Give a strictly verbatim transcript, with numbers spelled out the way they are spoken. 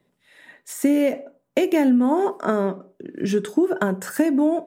C'est également un, je trouve, un très bon